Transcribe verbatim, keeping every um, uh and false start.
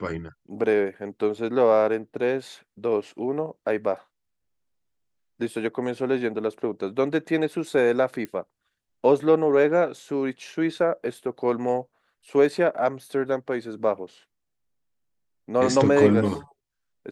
Vaina. Breve. Entonces le voy a dar en tres, dos, uno. Ahí va. Listo, yo comienzo leyendo las preguntas. ¿Dónde tiene su sede la FIFA? Oslo, Noruega, Zurich, Suiza, Estocolmo, Suecia, Ámsterdam, Países Bajos. No, no me digas. Estocolmo.